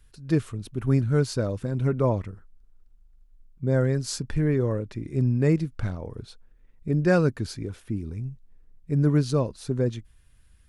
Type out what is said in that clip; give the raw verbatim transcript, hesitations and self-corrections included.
the difference between herself and her daughter. Marian's superiority in native powers, in delicacy of feeling, in the results of education.